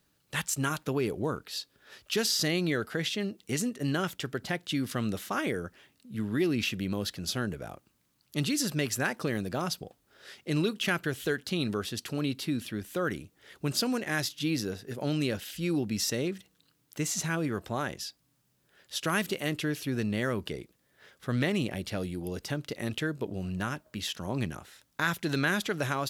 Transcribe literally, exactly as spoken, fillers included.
That's not the way it works. Just saying you're a Christian isn't enough to protect you from the fire you really should be most concerned about. And Jesus makes that clear in the gospel. In Luke chapter thirteen, verses twenty-two through thirty, when someone asks Jesus if only a few will be saved, this is how he replies. Strive to enter through the narrow gate. For many, I tell you, will attempt to enter but will not be strong enough. After the master of the house